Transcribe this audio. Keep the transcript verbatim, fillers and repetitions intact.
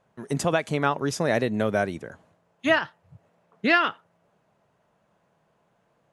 until that came out recently, I didn't know that either. Yeah. Yeah.